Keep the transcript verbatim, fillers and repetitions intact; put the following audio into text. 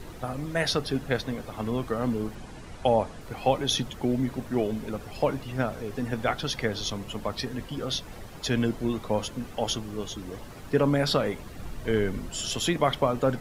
Der er masser af tilpasninger, der har noget at gøre med at beholde sit gode mikrobiom, eller beholde de her, den her værktøjskasse, som, som bakterierne giver os til at nedbryde kosten, osv. osv. Det er der masser af. Så set i bakspejlet, der er det